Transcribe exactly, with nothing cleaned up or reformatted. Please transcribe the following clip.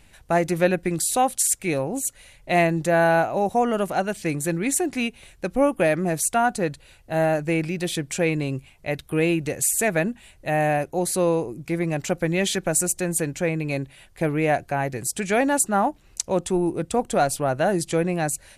by developing soft skills and uh, a whole lot of other things. And recently, the program have started uh, their leadership training at grade seven, uh, also giving entrepreneurship assistance and training and career guidance. To join us now, or to talk to us rather, is joining us